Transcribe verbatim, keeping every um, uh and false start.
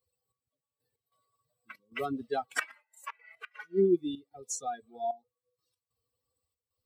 Run the duct through the outside wall.